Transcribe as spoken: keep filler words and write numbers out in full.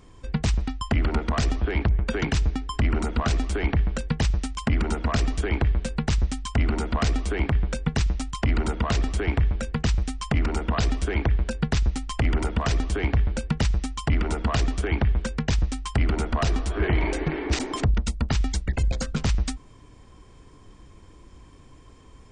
Even if I think, think, even if I think, even if I think, even if I think, even if I think, even if I think, even if I think, even if I think, even if I think.